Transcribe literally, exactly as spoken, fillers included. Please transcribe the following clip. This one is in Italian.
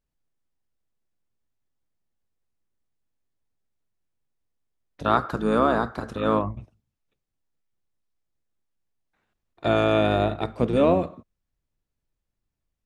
Tra acca due o e acca tre o. Eh, acqua due o